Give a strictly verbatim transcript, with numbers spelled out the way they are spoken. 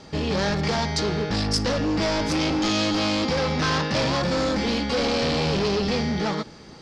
I've got to spend every minute of my every day in your